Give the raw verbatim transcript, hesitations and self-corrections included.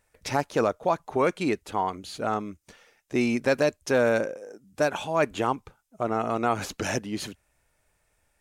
spectacular, quite quirky at times. Um, the that that uh, that high jump, I know, I know it's bad use of